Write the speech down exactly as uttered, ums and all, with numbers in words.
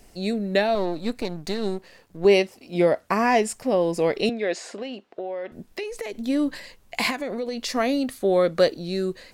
you know you can do with your eyes closed or in your sleep, or things that you haven't really trained for, but you